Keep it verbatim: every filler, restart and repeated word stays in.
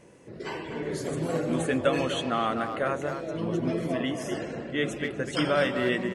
Nos sentamos na, na casa, estamos muito felizes e a expectativa é de, de